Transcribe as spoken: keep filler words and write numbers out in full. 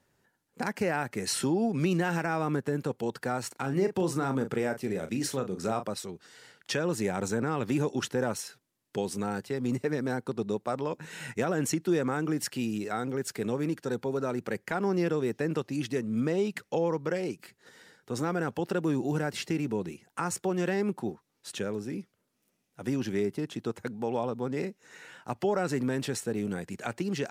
Také, aké sú, my nahrávame tento podcast a nepoznáme, priatelia, výsledok zápasu Chelsea-Arsenal. Vy ho už teraz poznáte, my nevieme, ako to dopadlo. Ja len citujem anglický, anglické noviny, ktoré povedali, pre kanonierov je tento týždeň make or break. To znamená, potrebujú uhrať štyri body. Aspoň rémku z Chelsea. A vy už viete, či to tak bolo alebo nie. A poraziť Manchester United. A tým, že